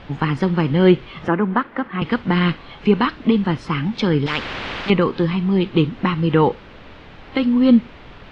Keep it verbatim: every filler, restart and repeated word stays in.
và dông vài nơi, gió Đông Bắc cấp hai, cấp ba, phía Bắc đêm và sáng trời lạnh, nhiệt độ từ hai mươi đến ba mươi độ. Tây Nguyên